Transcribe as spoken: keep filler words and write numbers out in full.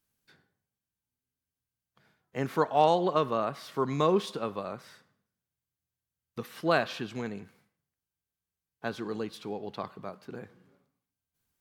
And for all of us, for most of us, the flesh is winning as it relates to what we'll talk about today.